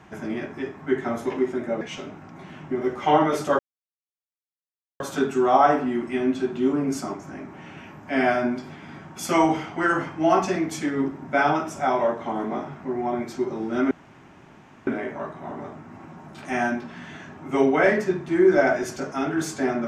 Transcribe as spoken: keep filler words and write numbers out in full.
it, it becomes what we think of as action. You know, the karma starts to drive you into doing something. And so we're wanting to balance out our karma. We're wanting to eliminate our karma. And the way to do that is to understand the